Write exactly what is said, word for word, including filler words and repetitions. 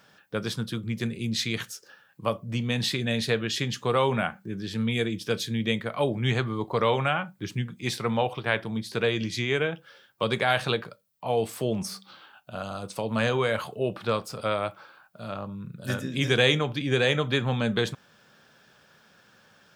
Dat is natuurlijk niet een inzicht wat die mensen ineens hebben sinds corona. Dit is meer iets dat ze nu denken, oh, nu hebben we corona. Dus nu is er een mogelijkheid om iets te realiseren. Wat ik eigenlijk al vond. Uh, het valt me heel erg op dat uh, um, uh, dit, dit, iedereen, op de, iedereen op dit moment best...